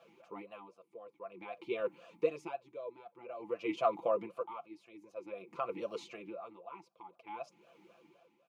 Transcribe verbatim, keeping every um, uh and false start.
right now as a fourth running back here. They decided to go Matt Breida over Jashaun Corbin for obvious reasons, as I kind of illustrated on the last podcast.